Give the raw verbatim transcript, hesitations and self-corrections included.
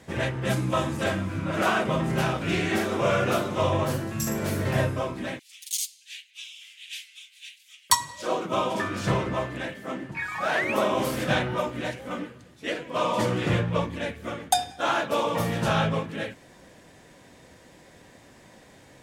Let them bones them, but I won't now hear the word of the Lord. Headbone Connect. Shoulder bone, shoulder bone connect from backbone, your backbone connect from hip bone, your hip bone connect from thigh bone, your thigh bone connect.